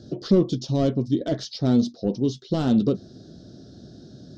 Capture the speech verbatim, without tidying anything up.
A prototype of the X-Transport was planned, but